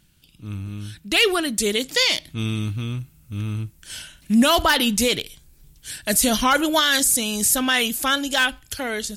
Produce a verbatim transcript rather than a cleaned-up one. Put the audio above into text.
Mm-hmm. They would have did it then. Mm-hmm. Mm-hmm. Nobody did it until Harvey Weinstein. Somebody finally got courage